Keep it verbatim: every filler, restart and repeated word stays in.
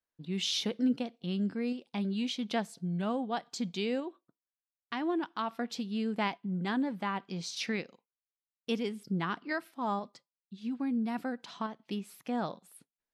you shouldn't get angry and you should just know what to do, I want to offer to you that none of that is true. It is not your fault. You were never taught these skills.